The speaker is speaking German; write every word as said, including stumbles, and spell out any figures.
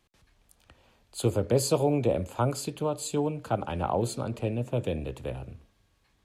Zur Verbesserung der Empfangssituation kann eine Außenantenne verwendet werden.